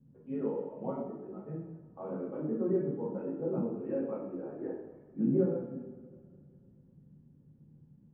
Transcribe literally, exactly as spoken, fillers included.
quiero a muerte este tema. Ahora, me parece que habría que fortalecer las autoridades partidarias y un día ver si